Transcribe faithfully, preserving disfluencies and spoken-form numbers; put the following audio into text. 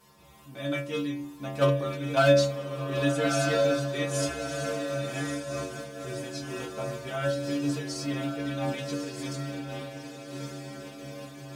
né, naquele, naquela oportunidade, ele exercia a presidência, né, o presidente Lula estava em viagem, ele exercia interinamente a presidência